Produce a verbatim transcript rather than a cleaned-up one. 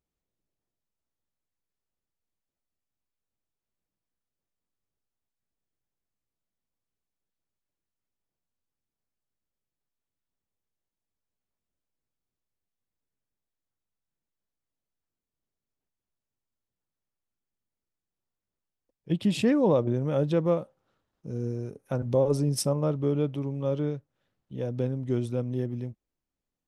Peki şey olabilir mi? Acaba e, yani bazı insanlar böyle durumları, ya benim gözlemleyebildiğim